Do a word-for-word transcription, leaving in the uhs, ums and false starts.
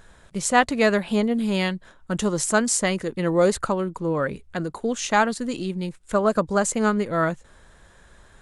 They sat together hand in hand until the sun sank in a rose-colored glory, and the cool shadows of the evening fell like a blessing on the earth.